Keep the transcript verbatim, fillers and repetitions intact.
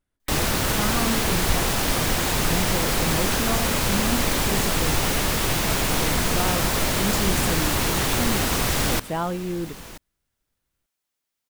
Profound impact, mental, emotional, and physical. Love, intimacy, passion, valued,